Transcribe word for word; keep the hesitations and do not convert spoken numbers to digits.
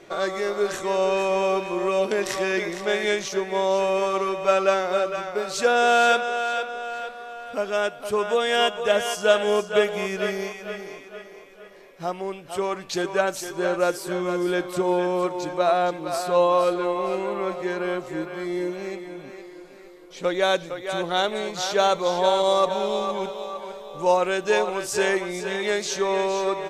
اگه بخوام راه خیمه شما رو بلد بشم فقط تو باید دستمو بگیری، همون طور که دست رسول ترک و امثال اون رو گرفتیم. شاید تو همین شبها بود وارد حسینیه شد،